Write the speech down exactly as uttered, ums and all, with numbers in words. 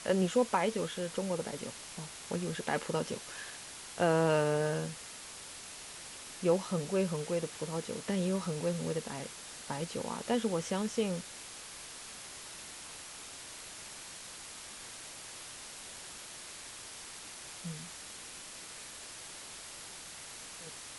呃，你说白酒是中国的白酒哦，我以为是白葡萄酒。呃，有很贵很贵的葡萄酒，但也有很贵很贵的白白酒啊。但是我相信，嗯，